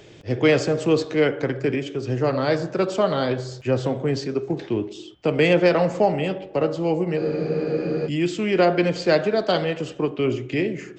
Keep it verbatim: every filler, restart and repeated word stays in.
reconhecendo suas características regionais e tradicionais, já são conhecidas por todos. Também haverá um fomento para desenvolvimento, e isso irá beneficiar diretamente os produtores de queijo,